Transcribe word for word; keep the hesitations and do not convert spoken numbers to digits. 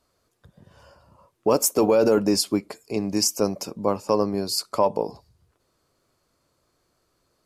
What's the weather this week in distant Bartholomew's Cobble?